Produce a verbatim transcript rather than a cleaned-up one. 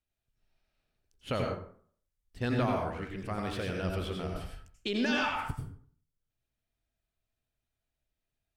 So, ten dollars, you can finally say enough is enough. Enough!